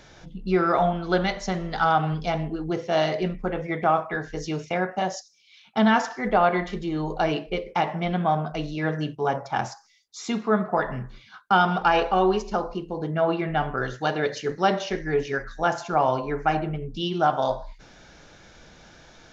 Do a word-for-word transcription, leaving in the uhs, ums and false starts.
your own limits and um, and with the input of your doctor, physiotherapist, and ask your daughter to do a, at minimum a yearly blood test. Super important. Um, I always tell people to know your numbers, whether it's your blood sugars, your cholesterol, your vitamin D level.